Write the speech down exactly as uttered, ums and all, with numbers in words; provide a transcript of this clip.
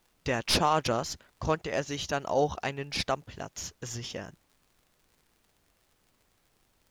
der Chargers konnte er sich dann auch einen Stammplatz sichern.